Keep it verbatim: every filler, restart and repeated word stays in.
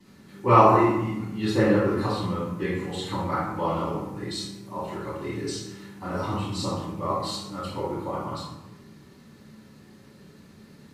Well, it, you just end up with the customer being forced to come back and buy another one of these after a couple of years, and at a hundred and something bucks, that's probably quite nice.